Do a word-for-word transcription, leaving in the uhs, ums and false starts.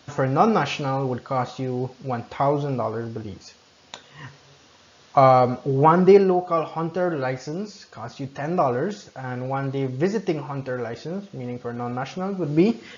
for non-national would cost you one thousand dollars Belize. Um, one day local hunter license costs you ten dollars, and one day visiting hunter license, meaning for non-nationals, would be